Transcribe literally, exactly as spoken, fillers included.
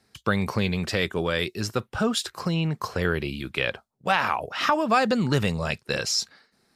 spring cleaning takeaway is the post-clean clarity you get. Wow, how have I been living like this?